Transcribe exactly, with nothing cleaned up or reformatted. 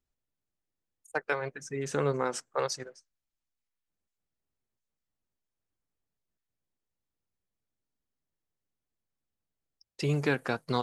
Exactamente, sí, son los más conocidos. Tinkercad, no,